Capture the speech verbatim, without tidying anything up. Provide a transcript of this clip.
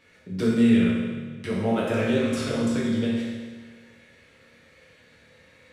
données, heu, purement matérielles entre entre guillemets.